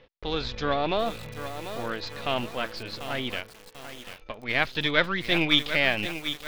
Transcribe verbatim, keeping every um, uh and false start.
as drama, or as complex as Ida. But we have to do everything we can